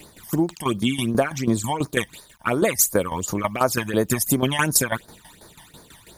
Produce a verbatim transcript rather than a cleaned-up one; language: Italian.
frutto di indagini svolte all'estero sulla base delle testimonianze